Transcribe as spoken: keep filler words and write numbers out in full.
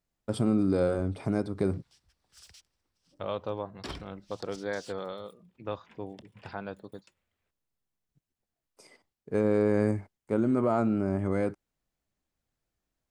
عشان الامتحانات وكده. اه طبعا، عشان الفترة الجاية هتبقى ضغط وامتحانات وكده. آه، اتكلمنا بقى عن هوايات.